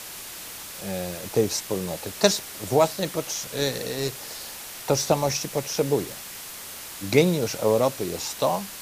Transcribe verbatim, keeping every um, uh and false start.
tej wspólnoty. Też własnej tożsamości potrzebuje. Geniusz Europy jest to,